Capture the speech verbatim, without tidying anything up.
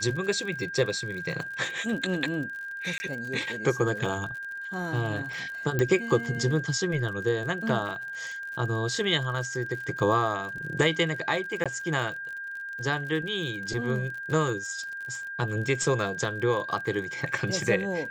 自分が趣味って言っちゃえば趣味みたいなうんうんうん。確かに言えてる、とこそれは。だから、はあはあはい。はなんであ。結構た自へえ。分多趣味なので、なんうん。か、あの、趣味の話する時とかは、だいたいなんか相手が好きなジャンルに自うん。分の、すすあの、似てそうなジャンルを当てるみたいな感え、じでじゃあもう